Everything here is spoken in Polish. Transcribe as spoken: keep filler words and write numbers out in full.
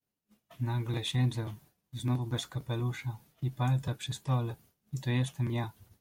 "Nagle siedzę, znowu bez kapelusza i palta przy stole, i to jestem ja."